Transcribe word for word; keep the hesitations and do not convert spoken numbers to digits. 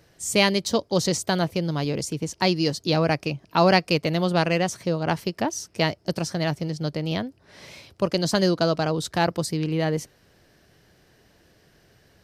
se han hecho o se están haciendo mayores. Y dices, ¡ay Dios! ¿Y ahora qué? Ahora que tenemos barreras geográficas que otras generaciones no tenían, porque nos han educado para buscar posibilidades.